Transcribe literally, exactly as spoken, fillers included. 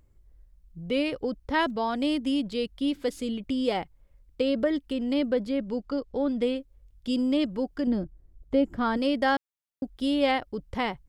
दे उत्थै बौह्ने दी जेह्की फैसिलिटी ऐ टेबल किन्ने बजे बुक होंदे किन्ने बुक न ते खाने दा केह् ऐ उत्थै